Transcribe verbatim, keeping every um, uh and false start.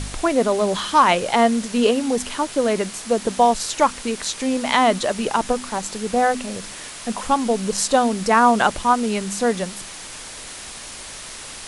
pointed a little high, and the aim was calculated so that the ball struck the extreme edge of the upper crest of the barricade and crumbled the stone down upon the insurgents.